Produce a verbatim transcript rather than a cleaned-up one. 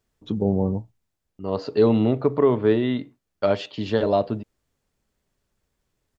Muito bom, mano. Nossa, eu nunca provei, acho que gelato de